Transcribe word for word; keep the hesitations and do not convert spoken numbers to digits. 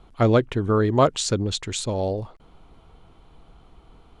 "I liked her very much," said Mister Saul.